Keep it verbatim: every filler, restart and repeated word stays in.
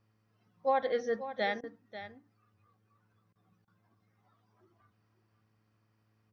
What is it then?